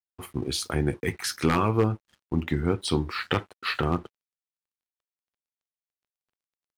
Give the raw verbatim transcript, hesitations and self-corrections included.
ist eine Exklave und gehört zum Stadtstaat